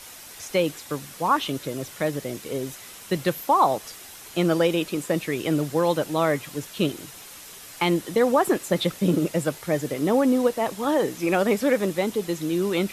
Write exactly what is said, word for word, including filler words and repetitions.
stakes for Washington as president is the default in the late eighteenth century in the world at large was king. And there wasn't such a thing as a president. No one knew what that was. You know, they sort of invented this new